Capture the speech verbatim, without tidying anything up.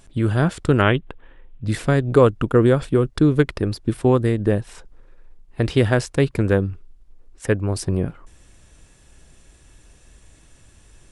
You have tonight defied God to carry off your two victims before their death, and he has taken them, said Monseigneur.